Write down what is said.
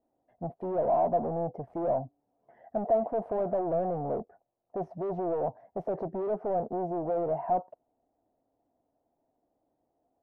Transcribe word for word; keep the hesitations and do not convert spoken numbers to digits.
and feel all that we need to feel. I'm thankful for the learning loop. This visual is such a beautiful and easy way to help